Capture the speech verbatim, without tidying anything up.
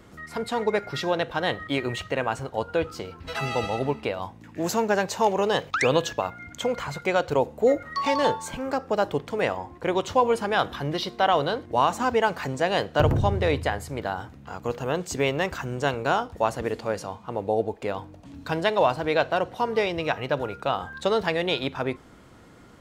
삼천구백구십 원에 파는 이 음식들의 맛은 어떨지 한번 먹어볼게요. 우선 가장 처음으로는 연어초밥. 총 다섯 개가 들었고 회는 생각보다 도톰해요. 그리고 초밥을 사면 반드시 따라오는 와사비랑 간장은 따로 포함되어 있지 않습니다. 아, 그렇다면 집에 있는 간장과 와사비를 더해서 한번 먹어볼게요. 간장과 와사비가 따로 포함되어 있는 게 아니다 보니까 저는 당연히 이 밥이